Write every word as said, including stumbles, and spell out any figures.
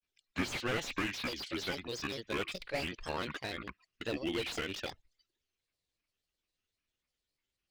This rare species resembles an inverted grand pine cone with a woolly centre.